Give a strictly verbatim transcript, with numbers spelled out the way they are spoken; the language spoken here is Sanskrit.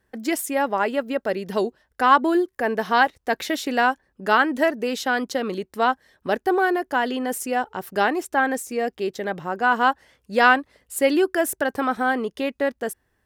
राज्यस्य वायव्यपरिधौ काबुल्, कन्दहार्, तक्षशिला, गान्धर् देशान् च मिलित्वा वर्तमानकालीनस्य अऴ्घानिस्तानस्य केचन भागाः, यान् सेल्यूकस् प्रथमः निकेटर् तस्य